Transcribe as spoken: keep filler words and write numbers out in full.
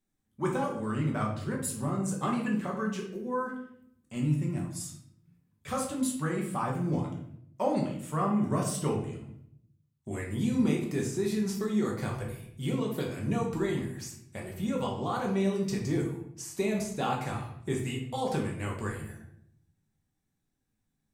without worrying about drips, runs, uneven coverage, or anything else. Custom Spray five in one, only from Rust-Oleum. When you make decisions for your company, you look for the no-brainers. And if you have a lot of mailing to do, Stamps dot com is the ultimate no-brainer.